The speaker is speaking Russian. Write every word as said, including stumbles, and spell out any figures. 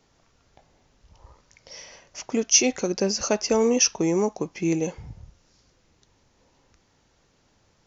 включи когда захотел мишку ему купили